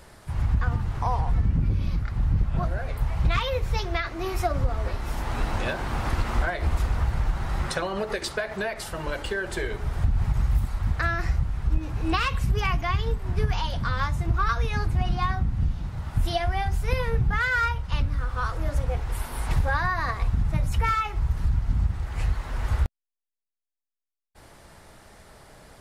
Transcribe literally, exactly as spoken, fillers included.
of all. Well, all right. And I even think Mountain Dew's the lowest. Yeah. All right. Tell them what to expect next from uh, KiraTube. Uh, next we are going to do a awesome Hot Wheels video. See you real soon. Bye. And Hot Wheels are going to be fun. Subscribe.